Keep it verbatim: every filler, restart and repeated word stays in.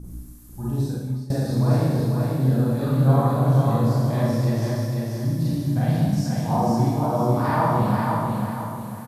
We're just a few steps away, away, you know, in darkness, as, as, as, as, as, as, as, as, as, as, as, as, as, as, as, as,